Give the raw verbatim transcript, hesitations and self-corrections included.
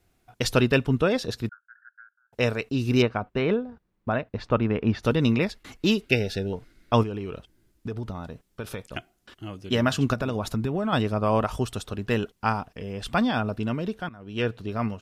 Storytel punto es, escrito R Y T L, ¿vale? Story de historia en inglés. ¿Y qué es, Edu? Audiolibros. De puta madre. Perfecto. Ah, y además un catálogo bastante bueno. Ha llegado ahora justo Storytel a eh, España, a Latinoamérica. Han abierto, digamos,